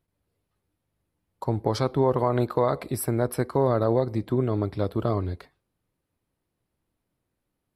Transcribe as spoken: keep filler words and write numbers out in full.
Konposatu organikoak izendatzeko arauak ditu nomenklatura honek.